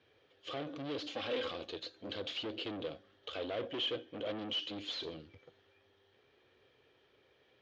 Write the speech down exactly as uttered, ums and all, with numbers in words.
Frank Mier ist verheiratet und hat vier Kinder, drei leibliche und einen Stiefsohn.